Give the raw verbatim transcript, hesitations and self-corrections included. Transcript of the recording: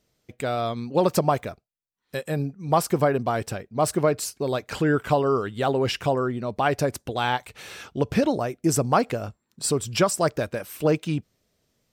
like, um, well, it's a mica. And muscovite and biotite. Muscovite's the like clear color or yellowish color, you know, biotite's black. Lepidolite is a mica. So it's just like that, that flaky